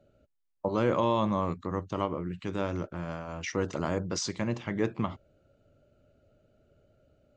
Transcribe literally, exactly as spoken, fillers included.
والله اه انا جربت العب قبل كده آه، شويه العاب، بس كانت حاجات